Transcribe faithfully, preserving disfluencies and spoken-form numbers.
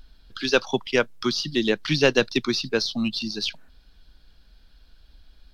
plus appropriée possible et la plus adaptée possible à son utilisation.